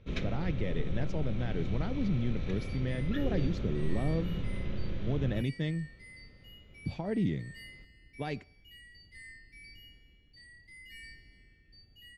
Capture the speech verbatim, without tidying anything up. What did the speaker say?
But I get it, and that's all that matters. When I was in university, man, you know what I used to love more than anything? Partying. Like,